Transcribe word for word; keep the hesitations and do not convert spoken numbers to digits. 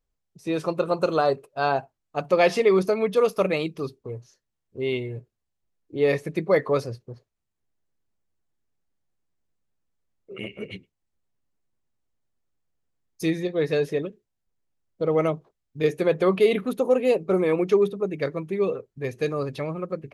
Sí, es Hunter x Hunter Light. A, a Togashi le gustan mucho los torneitos, pues. Y, y este tipo de cosas, pues. Sí, sí, sí, policía del cielo. Pero bueno, de este me tengo que ir justo, Jorge, pero me dio mucho gusto platicar contigo. De este nos echamos una plática.